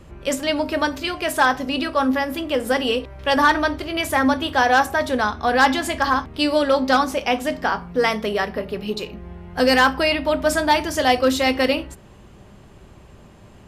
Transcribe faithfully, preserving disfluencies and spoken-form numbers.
इसलिए मुख्यमंत्रियों के साथ वीडियो कॉन्फ्रेंसिंग के जरिए प्रधानमंत्री ने सहमति का रास्ता चुना और राज्यों से कहा कि वो लॉकडाउन से एग्जिट का प्लान तैयार करके भेजे। अगर आपको ये रिपोर्ट पसंद आई तो इसे लाइक और शेयर करें।